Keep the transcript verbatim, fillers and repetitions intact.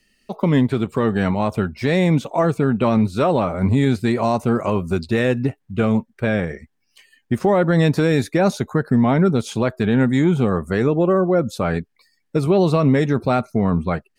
Welcoming to the program author James Arthur Donzella, and he is the author of The Dead Don't Pay. Before I bring in today's guests, a quick reminder that selected interviews are available at our website, as well as on major platforms like